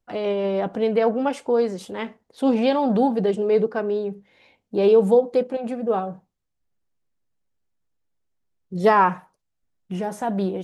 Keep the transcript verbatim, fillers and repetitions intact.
é, aprender algumas coisas, né? Surgiram dúvidas no meio do caminho. E aí eu voltei para o individual. Já, já sabia.